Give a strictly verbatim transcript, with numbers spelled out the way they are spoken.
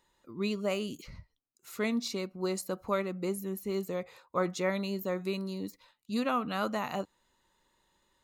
relate friendship with supportive businesses or, or journeys or venues, you don't know that